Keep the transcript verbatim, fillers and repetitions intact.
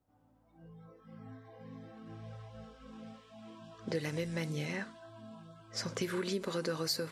De la même manière, sentez-vous libre de recevoir